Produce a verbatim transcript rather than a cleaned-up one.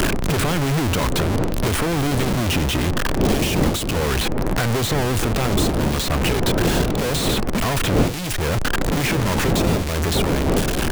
If I were you, Doctor, before leaving Ujiji, you should explore it and resolve the doubts on the subject. Thus, after we leave here, we should not return by this way.